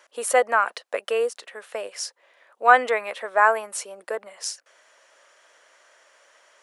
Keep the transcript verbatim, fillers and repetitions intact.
He said not, but gazed at her face, wondering at her valiancy and goodness.